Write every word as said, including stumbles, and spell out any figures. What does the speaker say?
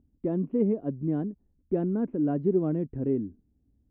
त्यांचे हे अज्ञान त्यांनाच लाजिरवाणे ठरेल.